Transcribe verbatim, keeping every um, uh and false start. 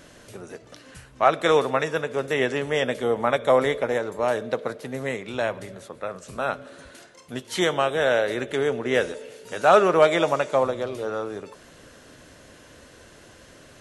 வாழ்க்கையில் ஒரு மனிதனுக்கு வந்து எதுவுமே எனக்கு மனக்கவலையே கிடையாதுப்பா, எந்த பிரச்சனையுமே இல்லை அப்படின்னு சொல்கிறான்னு சொன்னால் நிச்சயமாக இருக்கவே முடியாது. ஏதாவது ஒரு வகையில் மனக்கவலைகள் ஏதாவது இருக்கும்.